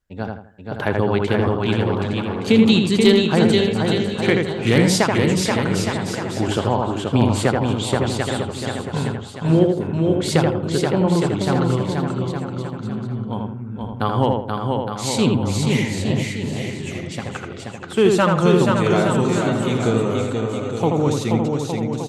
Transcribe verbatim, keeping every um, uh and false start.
你看，你看，抬头为天，低头为地，天地之间还有人相，人相，人相。古时候面相，面相，摸摸相，相，相，相，相，哦哦，然后，然后性，性，性，相，所以上课总结来说是一个一个透过形，透过形。